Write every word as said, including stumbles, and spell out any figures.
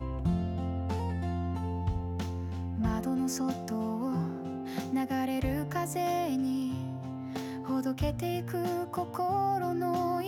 窓の外を流れる風にほどけていく心の